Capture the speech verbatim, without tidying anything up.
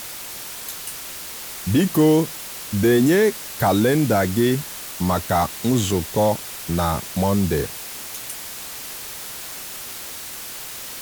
Biko denye kalenda gị maka nzukọ na Mọnde.